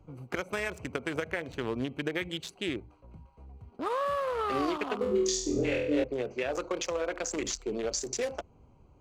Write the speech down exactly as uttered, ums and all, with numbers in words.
В Красноярске-то ты заканчивал не педагогический. Не педагогический, нет, нет, нет. Я закончил аэрокосмический университет.